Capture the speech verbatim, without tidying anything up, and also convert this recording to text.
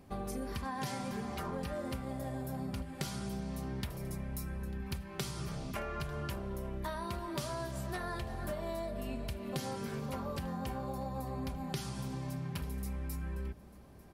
to hide it well. I was not ready for the fall.